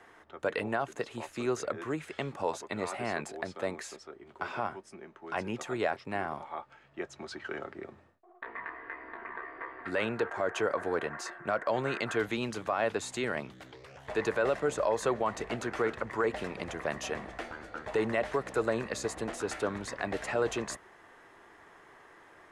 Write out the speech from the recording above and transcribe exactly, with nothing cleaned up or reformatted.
but enough that he feels a brief impulse in his hands and thinks, aha, I need to react now. Lane departure avoidance not only intervenes via the steering, the developers also want to integrate a braking intervention. They network the lane assistance systems and intelligence